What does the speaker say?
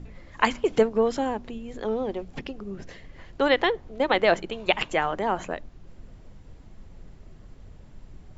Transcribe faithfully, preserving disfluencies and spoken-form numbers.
I think it's damn gross ah please ugh damn freaking gross no that time then my dad was eating 鸭脚 then I was like